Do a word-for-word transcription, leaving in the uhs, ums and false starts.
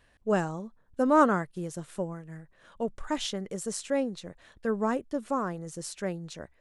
Well, the monarchy is a foreigner, oppression is a stranger, the right divine is a stranger,